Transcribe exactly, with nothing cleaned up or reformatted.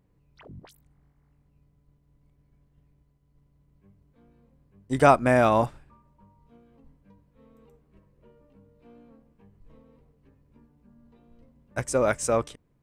You got mail. X O X O.